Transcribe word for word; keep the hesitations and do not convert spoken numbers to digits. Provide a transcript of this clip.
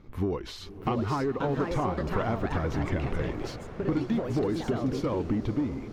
Voice. I'm hired all the time for advertising campaigns, but a deep voice doesn't sell B two B.